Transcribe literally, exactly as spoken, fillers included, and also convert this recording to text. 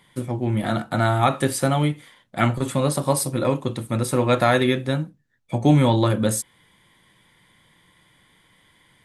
الحكومي. انا انا قعدت في ثانوي، انا ما كنتش في مدرسه خاصه في الاول، كنت في مدرسه لغات عادي جدا، حكومي والله. بس